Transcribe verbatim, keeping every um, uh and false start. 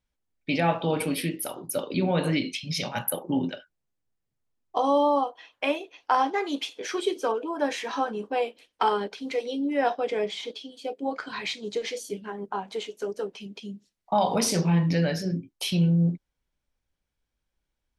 比较多出去走走，因为我自己挺喜欢走路的。哦，哎，啊，那你平出去走路的时候，你会呃听着音乐，或者是听一些播客，还是你就是喜欢啊、就是走走停停？哦，我喜欢真的是听